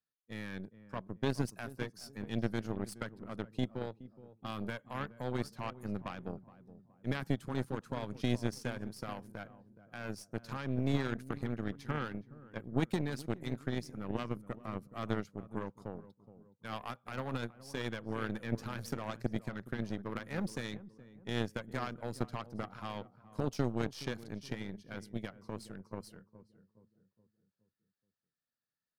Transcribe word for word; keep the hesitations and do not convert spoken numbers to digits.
and proper business ethics and individual respect of other people um, that aren't always taught in the Bible. In Matthew twenty-four twelve, Jesus said himself that as the time neared for him to return, that wickedness would increase and the love of, of others would grow cold. Now, I, I don't want to say that we're in the end times at all. It could be kind of cringy, but what I am saying is that God also talked about how culture would shift and change as we got closer and closer.